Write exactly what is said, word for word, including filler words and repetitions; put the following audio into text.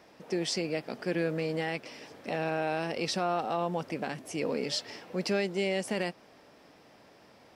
Tőségek, a körülmények és a, a motiváció is. Úgyhogy szeret